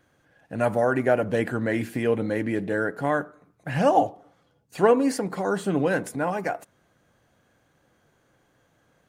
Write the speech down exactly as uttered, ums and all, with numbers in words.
and I've already got a Baker Mayfield and maybe a Derek Carr, hell, throw me some Carson Wentz. Now I got